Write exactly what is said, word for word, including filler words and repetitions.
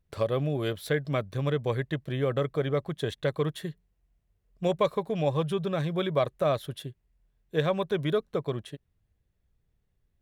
ଥର ମୁଁ ୱେବ୍‌ସାଇଟ୍ ମାଧ୍ୟମରେ ବହିଟି ପ୍ରି ଅର୍ଡର କରିବାକୁ ଚେଷ୍ଟା କରୁଛି, ମୋ ପାଖକୁ ମହଜୁଦ ନାହିଁ ବୋଲି ବାର୍ତ୍ତା ଆସୁଛି, ଏହା ମୋତେ ବିରକ୍ତ କରୁଛି।